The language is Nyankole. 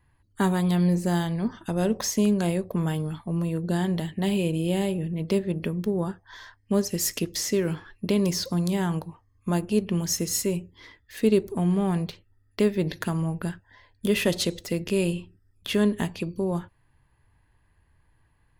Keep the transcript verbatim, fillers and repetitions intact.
Abanyamizaano abarikusingayo kumanywa omu Uganda n'aheeru yaayo ni David Obua, Moses Kipsiro, Dennis Onyango, Magid Musisi, Philip Omondi, David Kamoga, Joshua Cheptegei, John Akibua.